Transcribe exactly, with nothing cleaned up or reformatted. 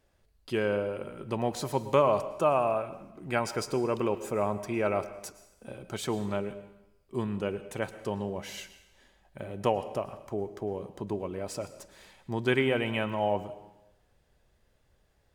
Och de har också fått böta ganska stora belopp för att ha hanterat personer under tretton års data på, på, på dåliga sätt. Modereringen av